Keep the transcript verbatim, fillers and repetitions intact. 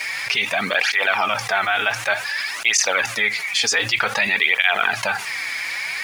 Két emberféle haladt áll mellette, észrevették, és az egyik a tenyerére emelte.